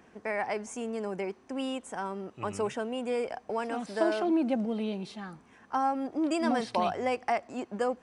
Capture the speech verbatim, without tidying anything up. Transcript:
Pero I've seen, you know, their tweets um, mm-hmm. on social media. One so, of the social media bullying siya. Um, hindi naman Mostly. po. Like uh, you, the